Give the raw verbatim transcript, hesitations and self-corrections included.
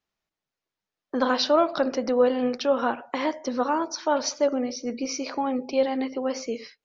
Dɣa cruṛqent-d wallen n Ǧuheṛ, ahat tebɣa ad tfaṛes tagnit deg isikwan n tira n At Wasif.